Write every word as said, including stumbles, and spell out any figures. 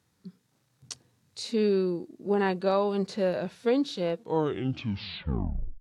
to when I go into a friendship or into